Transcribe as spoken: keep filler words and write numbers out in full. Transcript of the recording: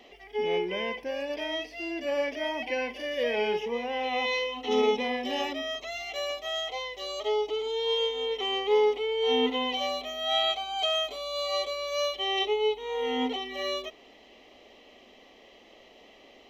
La lettera sous le grand café un soir, tout d'un homme.